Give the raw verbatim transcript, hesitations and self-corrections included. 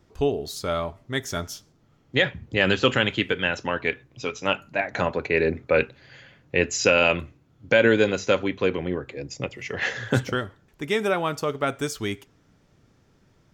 pulls, so makes sense. Yeah, yeah, and they're still trying to keep it mass market, so it's not that complicated, but it's um, better than the stuff we played when we were kids, that's for sure. That's true. The game that I want to talk about this week